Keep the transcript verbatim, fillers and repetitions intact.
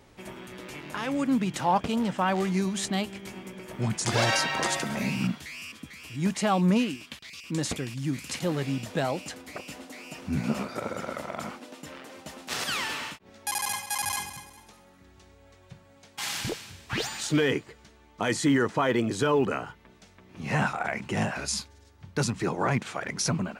I wouldn't be talking if I were you, Snake. What's that supposed to mean? You tell me, Mister Utility Belt. Snake, I see you're fighting Zelda. Yeah, I guess. Doesn't feel right fighting someone in a